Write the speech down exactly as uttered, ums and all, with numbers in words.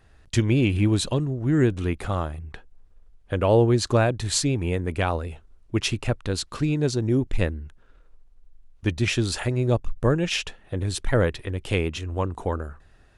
To me he was unweariedly kind, and always glad to see me in the galley, which he kept as clean as a new pin, the dishes hanging up burnished, and his parrot in a cage in one corner.